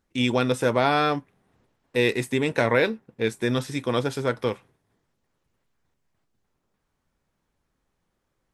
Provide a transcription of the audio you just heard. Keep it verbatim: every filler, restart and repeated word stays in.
Y cuando se va eh, Steven Carell, este, no sé si conoces a ese actor.